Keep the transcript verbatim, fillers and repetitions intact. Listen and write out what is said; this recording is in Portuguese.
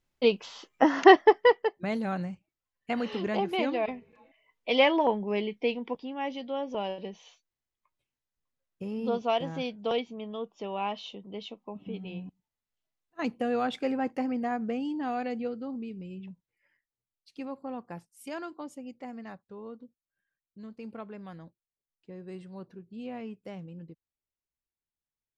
Matrix. Melhor, né. É muito grande É o filme? melhor. Ele é longo, ele tem um pouquinho mais de duas horas. duas horas Eita. e dois minutos, eu acho. Deixa eu conferir. Hum. Ah, então eu acho que ele vai terminar bem na hora de eu dormir mesmo. Acho que vou colocar. Se eu não conseguir terminar todo, não tem problema não. Que eu vejo um outro dia e termino depois.